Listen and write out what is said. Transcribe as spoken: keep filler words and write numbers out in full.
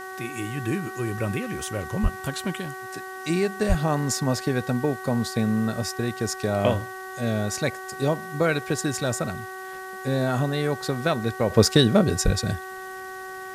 Det är ju du, Uje Brandelius. Välkommen. Tack så mycket. Är det han som har skrivit en bok om sin österrikiska ja. eh, släkt? Jag började precis läsa den. Eh, han är ju också väldigt bra på att skriva, visar det sig.